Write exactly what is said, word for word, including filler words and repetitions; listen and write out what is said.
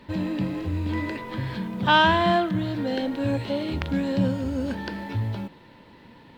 I'll remember April